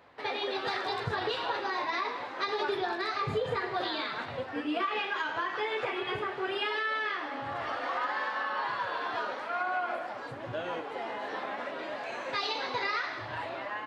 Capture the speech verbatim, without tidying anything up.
Proyek pagelaran anu judulna Asih Sangkuriang. Di dia aya nu apa teh carita Sangkuriang? Saya terang